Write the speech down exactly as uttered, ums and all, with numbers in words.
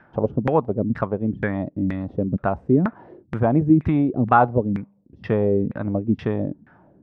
שלוש חברות וגם מחברים ש, שהם בתעשייה, ואני זיהיתי ארבעה דברים שאני מרגיש